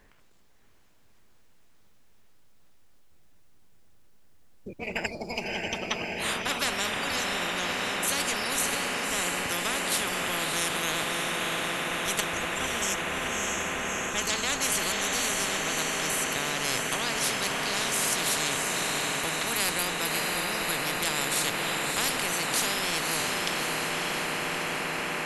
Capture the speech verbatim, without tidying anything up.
Vabbè, ma pure tu, sai che musica sento? Faccio un po' per i italiani. Ma gli italiani secondo te dove vado a pescare? O ai super classici, oppure roba che comunque mi piace, anche se c'avevo